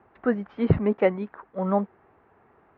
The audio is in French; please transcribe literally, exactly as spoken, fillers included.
Dispositif mécanique, on